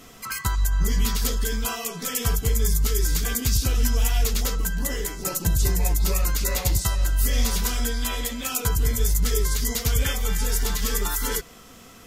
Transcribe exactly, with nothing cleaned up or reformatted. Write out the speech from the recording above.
We be cooking all day up in this bitch. Let me show you how to whip a brick. Welcome to my crack house. Fiends running in and out up in this bitch. Do whatever just to get a fix.